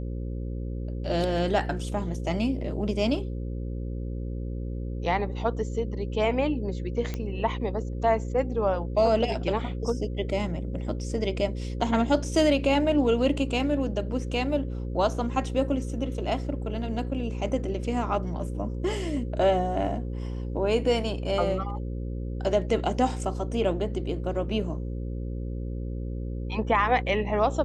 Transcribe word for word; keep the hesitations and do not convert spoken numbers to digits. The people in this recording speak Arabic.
أه لا مش فاهمة، استني قولي تاني. يعني بتحط الصدر كامل، مش بتخلي اللحم بس بتاع الصدر اه وبتحط لا بالجناح بنحط كله؟ الصدر كامل، بنحط الصدر كامل، ده احنا بنحط الصدر كامل والورك كامل والدبوس كامل، واصلا محدش بياكل الصدر في الاخر، كلنا بناكل الحتت اللي فيها عظم اصلا. آه وايه تاني؟ آه الله. ده بتبقى تحفة خطيرة بجد، بقى جربيها. انت عمل الوصفة